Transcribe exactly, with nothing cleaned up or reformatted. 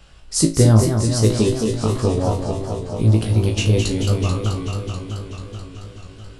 Sit down, said he after a while, indicating a chair to your left.